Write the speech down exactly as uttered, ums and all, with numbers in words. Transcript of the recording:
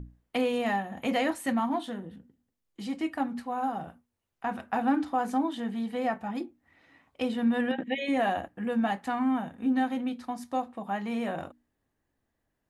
Et, euh, et d'ailleurs, c'est marrant, je, j'étais comme toi, euh, à, à vingt-trois ans, je vivais à Paris et je me levais euh, le matin, euh, une heure et demie de transport pour aller euh,